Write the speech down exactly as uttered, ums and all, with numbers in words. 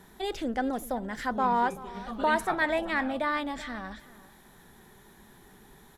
ไม่ได้ถึงกำหนดส่งนะคะบอสบอสจะมาเล่นงานไม่ได้นะคะ